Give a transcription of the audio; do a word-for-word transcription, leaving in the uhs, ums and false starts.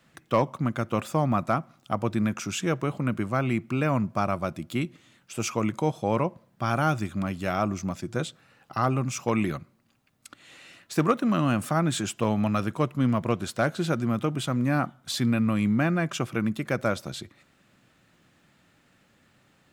TikTok με κατορθώματα από την εξουσία που έχουν επιβάλει οι πλέον παραβατικοί στο σχολικό χώρο, παράδειγμα για άλλους μαθητές άλλων σχολείων. Στην πρώτη μου εμφάνιση στο μοναδικό τμήμα πρώτης τάξης αντιμετώπισα μια συνεννοημένα εξωφρενική κατάσταση.